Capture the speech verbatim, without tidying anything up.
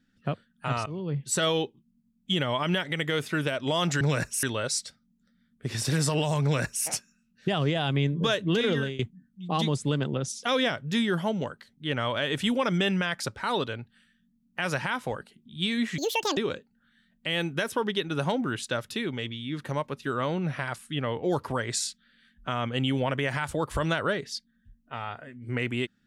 Yep, absolutely. Uh, so, you know, I'm not going to go through that laundry list, list because it is a long list. Yeah, well, yeah. I mean, but literally your, almost do, limitless. Oh, yeah. Do your homework. You know, if you want to min-max a paladin as a half-orc, you, should you sure can do it. And that's where we get into the homebrew stuff, too. Maybe you've come up with your own half, you know, orc race, um, and you want to be a half-orc from that race. Uh, maybe it